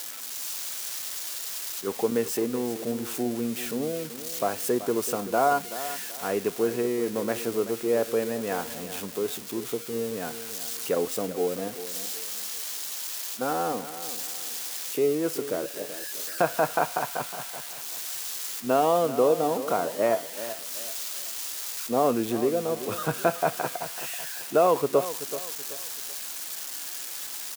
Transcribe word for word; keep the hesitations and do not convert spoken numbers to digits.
Eu comecei no Kung Fu Wing Chun, passei pelo Sandá, aí depois meu mestre resolveu que ia pro M M A. A gente juntou isso tudo e foi pro M M A, que é o Sambo, né? Não, que isso, cara? Não, dou não, cara. É. Não, não desliga não, pô. Não, que eu tô...